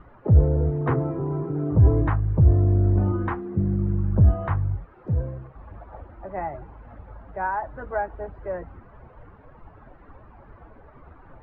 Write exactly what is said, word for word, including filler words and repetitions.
Okay, got the breakfast good.